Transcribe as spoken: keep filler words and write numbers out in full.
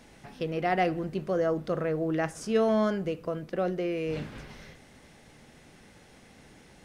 generar algún tipo de autorregulación, de control de,